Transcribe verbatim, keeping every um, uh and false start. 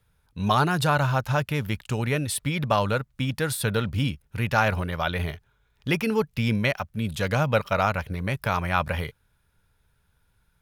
مانا جا رہا تھا کہ Victorian speed bowler Peter Suddle بھی ریٹائر ہونے والے ہیں، لیکن وہ ٹیم میں اپنی جگہ برقرار رکھنے میں کامیاب رہے۔